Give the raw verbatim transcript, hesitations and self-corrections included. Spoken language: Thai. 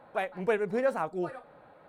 ไปมึงเป็นเป็นเพื่อนเจ้าสาวกู